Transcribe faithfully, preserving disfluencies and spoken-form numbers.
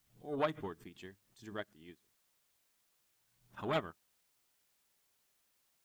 or whiteboard feature to direct the user. However,